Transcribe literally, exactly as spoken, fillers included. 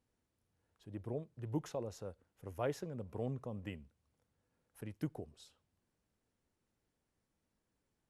So die, bron, die boek sal as 'n verwysing en 'n bron kan dien vir die toekoms.